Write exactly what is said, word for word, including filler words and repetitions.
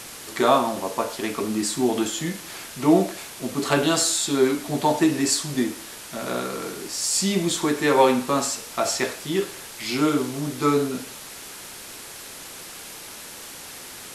cas, hein, on ne va pas tirer comme des sourds dessus, donc on peut très bien se contenter de les souder. Euh, si vous souhaitez avoir une pince à sertir, je vous donne